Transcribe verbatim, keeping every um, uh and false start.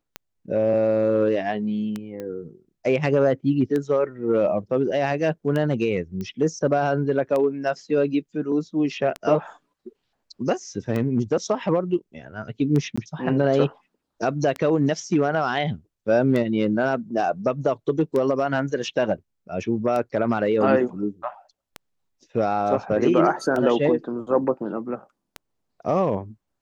آه يعني آه، اي حاجه بقى تيجي تظهر، آه، ارتبط اي حاجه، اكون انا جاهز، مش لسه بقى هنزل اكون نفسي واجيب فلوس وشقه. صح. بس فاهم، مش ده الصح برضو يعني. أنا اكيد مش مش صح ان امم انا ايه، صح. ابدا اكون نفسي وانا معاها. فاهم يعني، ان انا أبدأ- ببدا اخطبك ويلا بقى انا هنزل اشتغل، اشوف بقى الكلام على ايه واجيب ايوه فلوس. صح. ف... صح، فليه يبقى لا، احسن انا لو شايف. كنت مظبط من قبلها. اه